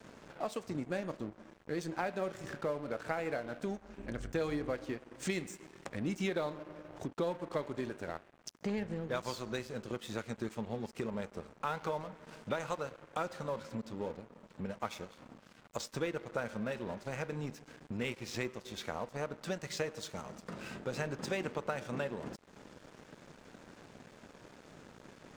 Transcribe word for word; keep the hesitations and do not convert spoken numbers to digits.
Alsof hij niet mee mag doen. Er is een uitnodiging gekomen, dan ga je daar naartoe en dan vertel je wat je vindt. En niet hier dan goedkope krokodillentraag. Ja, voor deze interruptie zag je natuurlijk van honderd kilometer aankomen. Wij hadden uitgenodigd moeten worden, meneer Asscher, als tweede partij van Nederland. Wij hebben niet negen zeteltjes gehaald, we hebben twintig zetels gehaald. Wij zijn de tweede partij van Nederland.